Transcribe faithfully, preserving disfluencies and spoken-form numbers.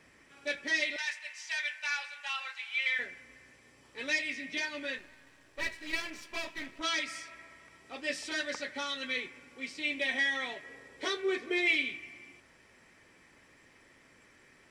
that pay less than seven thousand dollars a year. And ladies and gentlemen, that's the unspoken price of this service economy we seem to herald. Come with me